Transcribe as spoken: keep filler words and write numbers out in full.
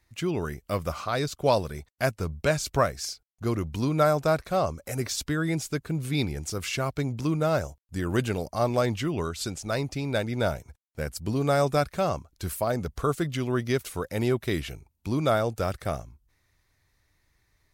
Jewelry of the highest quality at the best price. Go to Blue Nile dot com and experience the convenience of shopping Blue Nile, the original online jeweler since nineteen ninety-nine. That's Blue Nile dot com to find the perfect jewelry gift for any occasion. Blue Nile dot com.